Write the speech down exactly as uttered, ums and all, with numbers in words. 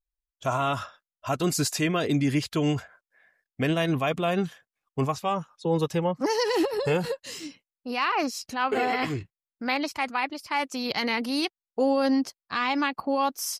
Da hat uns das Thema in die Richtung Männlein, Weiblein. Und was war so unser Thema? ja? ja, ich glaube, Männlichkeit, Weiblichkeit, die Energie. Und einmal kurz